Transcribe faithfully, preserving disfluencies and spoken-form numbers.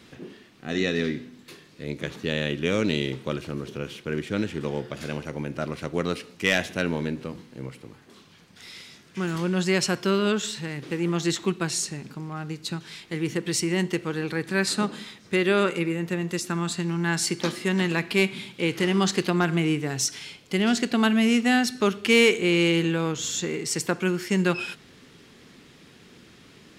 a día de hoy en Castilla y León y cuáles son nuestras previsiones, y luego pasaremos a comentar los acuerdos que hasta el momento hemos tomado. Bueno, buenos días a todos. Eh, pedimos disculpas, eh, como ha dicho el vicepresidente, por el retraso, pero evidentemente estamos en una situación en la que eh, tenemos que tomar medidas. Tenemos que tomar medidas porque eh, los, eh, se está produciendo